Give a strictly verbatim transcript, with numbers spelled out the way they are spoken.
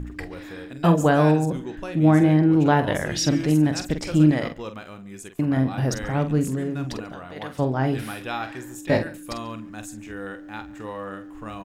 a well-worn-in leather, something that's patinaed, that has probably lived a bit of a life. In my dock is the standard phone, messenger, app drawer, Chrome.